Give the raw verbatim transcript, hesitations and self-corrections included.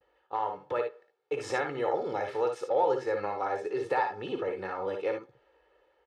Um, but examine your own life. Let's all examine our lives. Is that me right now? Like, am